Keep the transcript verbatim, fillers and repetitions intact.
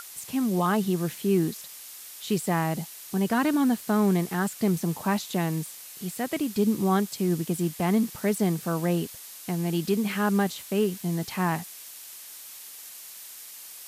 asked him why he refused. She said, when I got him on the phone and asked him some questions, he said that he didn't want to because he'd been in prison for rape and that he didn't have much faith in the test.